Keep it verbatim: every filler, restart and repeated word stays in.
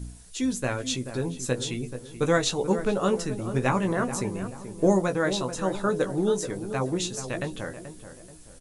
Choose thou, chieftain, said she, whether I shall open unto thee without announcing thee, or whether I shall tell her that rules here that thou wishest to enter.